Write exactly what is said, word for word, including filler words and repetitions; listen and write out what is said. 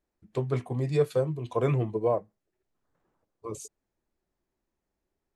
توب الكوميديا فاهم، بنقارنهم ببعض. بس